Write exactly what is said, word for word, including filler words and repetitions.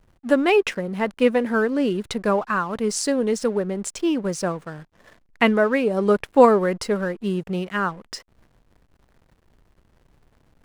The matron had given her leave to go out as soon as the women's tea was over, and Maria looked forward to her evening out.